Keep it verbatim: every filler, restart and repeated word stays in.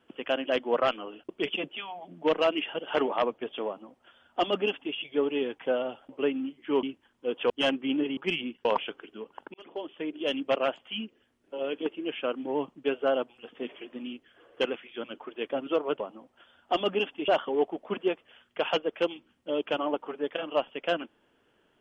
تکانی لای گۆڕانەوە یەکێتی و گۆڕانیش هەروەها بە پێچەوانەوە ئەمە گرفتێکی گەورەیە کە بڵین جۆری یان بینەری گری باشە کردووە من خۆم سەیریانی بەڕاستی لێتی نەشارمەوە بێزارە بووم لە سیرکردنی تەلەڤیزیۆنە کوردەکان زۆر بەدوانەوە ئەمە گرفتی شاخە وەکو کوردێک کە حەزەکەم کەناڵە کوردەکان ڕاستەکانن